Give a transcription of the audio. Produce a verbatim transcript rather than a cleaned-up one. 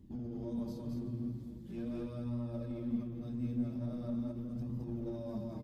ورسوله يا أيها الذين آمنوا اتقوا الله